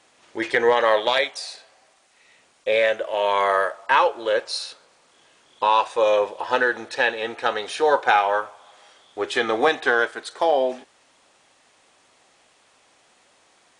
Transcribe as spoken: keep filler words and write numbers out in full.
We can run our lights and our outlets off of one hundred ten incoming shore power, which in the winter, if it's cold,